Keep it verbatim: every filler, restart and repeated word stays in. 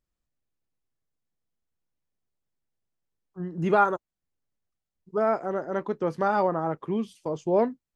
دي بقى انا دي بقى انا انا كنت بسمعها وانا على كروز في اسوان.